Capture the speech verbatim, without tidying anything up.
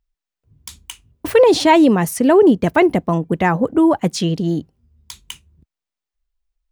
kofunan shayi masu launi daban-daban guda huɗu a jere.